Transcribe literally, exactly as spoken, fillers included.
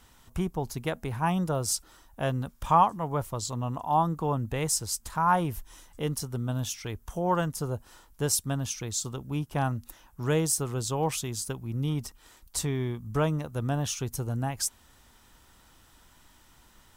people to get behind us and partner with us on an ongoing basis, tithe into the ministry, pour into the, this ministry so that we can raise the resources that we need to bring the ministry to the next